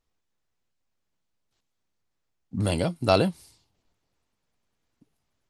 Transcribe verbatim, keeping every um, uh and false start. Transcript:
Venga, dale.